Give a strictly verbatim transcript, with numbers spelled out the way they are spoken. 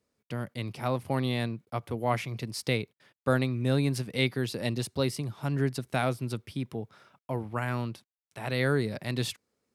dur- in California and up to Washington state, burning millions of acres and displacing hundreds of thousands of people around that area and destroying